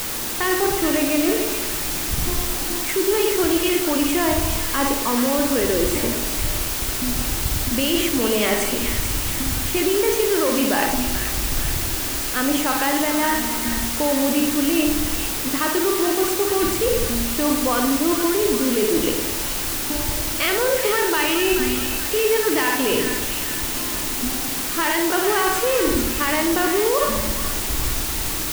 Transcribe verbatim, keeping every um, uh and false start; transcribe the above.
তারপর চলে গেলেন। শুধু এই শরীরের পরিচয় আজ অমর হয়ে রয়েছে। বেশ মনে আছে, সেদিনটা ছিল রবিবার। আমি সকালবেলা কৌমুদি খুলে ধাতুরূপ মুখস্থ করছি, চোখ বন্ধ করে দুলে দুলে। এমন সময় বাইরে কে যেন ডাকলে, হারানবাবু আছেন? হারানবাবু।